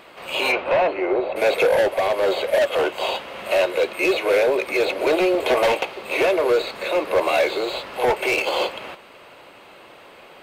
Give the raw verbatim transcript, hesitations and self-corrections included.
He values Mister Obama's efforts and that Israel is willing to make generous compromises for peace.